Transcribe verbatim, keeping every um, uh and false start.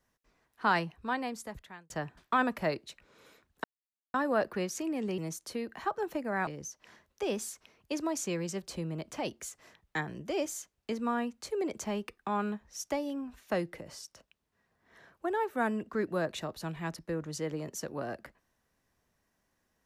Hi, my name's Steph Tranter. I'm a coach. I work with senior leaders to help them figure out this. This is my series of two-minute takes, and this is my two-minute take on staying focused. When I've run group workshops on how to build resilience at work,